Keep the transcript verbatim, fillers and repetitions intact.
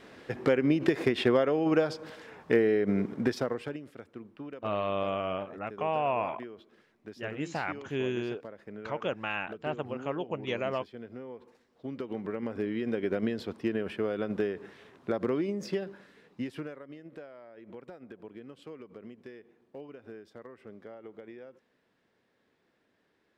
Les permite llevar obras, eh, desarrollar infraestructura เอ่อแล้วก็อย่างที่สามคือเขาเกิดมาถ้าสมมติเขาลูกคนเดียวแล้วเราjunto con programas de vivienda que también sostiene o lleva adelante la provincia y es una herramienta importante porque no solo permite obras de desarrollo en cada localidad